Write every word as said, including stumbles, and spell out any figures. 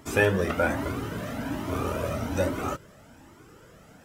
family back uh, that